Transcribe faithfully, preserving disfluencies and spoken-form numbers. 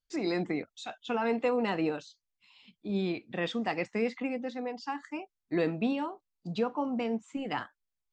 Silencio, so- solamente un adiós. Y resulta que estoy escribiendo ese mensaje, lo envío, yo convencida